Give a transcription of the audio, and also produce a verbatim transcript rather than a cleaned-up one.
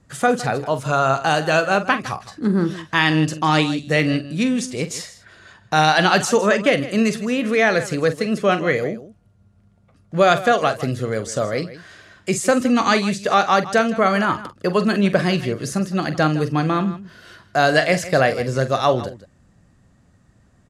photo of her uh, uh, bank card. Mm-hmm. And I then used it. Uh, and I'd sort of, again, in this weird reality where things weren't real, where I felt like things were real, sorry, it's something that I used to, I, I'd done growing up. It wasn't a new behaviour. It was something that I'd done with my mum uh, that escalated as I got older.